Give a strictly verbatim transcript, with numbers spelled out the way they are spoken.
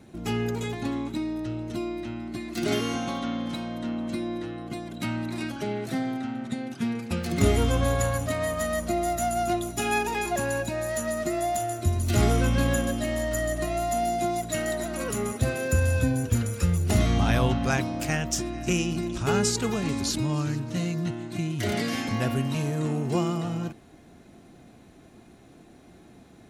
My old black cat, he passed away this morning. He never knew what